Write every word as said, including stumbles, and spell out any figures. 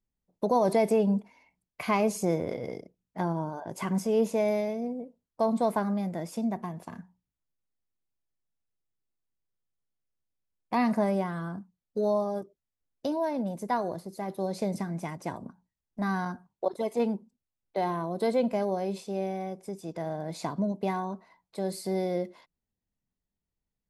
不过我最近开始呃尝试一些工作方面的新的办法。当然可以啊，我因为你知道我是在做线上家教嘛，那我最近，对啊，我最近给我一些自己的小目标，就是